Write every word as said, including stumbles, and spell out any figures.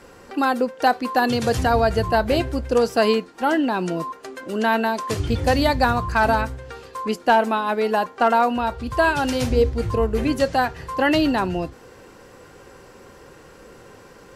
માં ડૂબતા પિતાને બચાવવા જતા બે પુત્રો સહિત ત્રણના મોત. ઉનાના ઠીકરિયા ગામ ખારા વિસ્તારમાં આવેલા તળાવમાં પિતા અને બે પુત્રો ડૂબી જતા ત્રણેયના મોત.